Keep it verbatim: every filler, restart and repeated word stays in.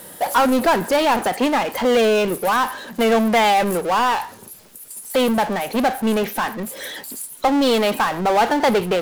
แต่เอานี้ก่อนเจ๊อยากจัดที่ไหนทะเลหรือว่าในโรงแรมหรือว่าธีมแบบไหนที่แบบมีในฝันต้องมีในฝันแบบว่าตั้งแต่เด็ก